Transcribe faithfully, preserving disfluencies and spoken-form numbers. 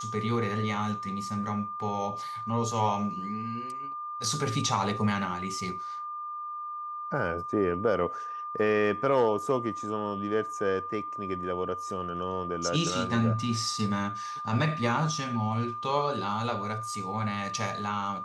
superiore dagli altri mi sembra un po', non lo so, mh, superficiale come analisi. Ah, sì, è vero. Eh, però so che ci sono diverse tecniche di lavorazione, no, della Sì, sì, ceramica. tantissime. A me piace molto la lavorazione, cioè la